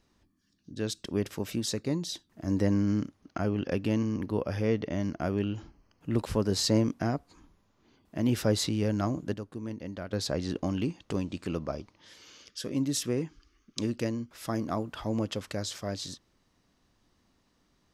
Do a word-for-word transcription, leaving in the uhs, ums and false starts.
Just wait for a few seconds, and then I will again go ahead and I will look for the same app. And if I see here now, the document and data size is only twenty kilobyte. So in this way you can find out how much of cache files is